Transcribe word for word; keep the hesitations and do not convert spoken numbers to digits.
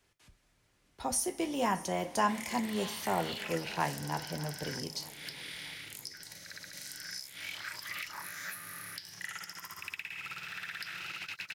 Posibiliadau damcaniaethol yw'r rhain ar hyn o bryd.